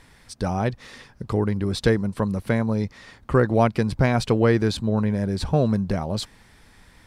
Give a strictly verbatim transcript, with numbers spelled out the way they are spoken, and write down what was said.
died. According to a statement from the family, Craig Watkins passed away this morning at his home in Dallas.